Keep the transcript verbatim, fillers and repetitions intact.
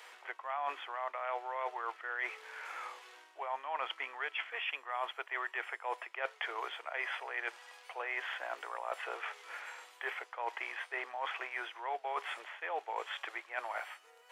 The grounds around Isle Royale were very well known as being rich fishing grounds, but they were difficult to get to. It was an isolated place, and there were lots of difficulties. They mostly used rowboats and sailboats to begin with.